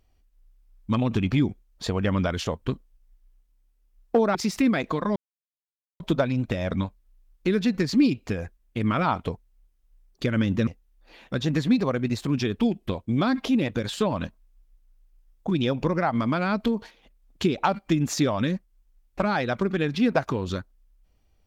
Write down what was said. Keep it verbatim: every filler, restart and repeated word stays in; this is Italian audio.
ma molto di più se vogliamo andare sotto. Ora il sistema è corrotto dall'interno e l'agente Smith è malato, chiaramente. L'agente Smith vorrebbe distruggere tutto, macchine e persone. Quindi è un programma malato che, attenzione, trae la propria energia da cosa?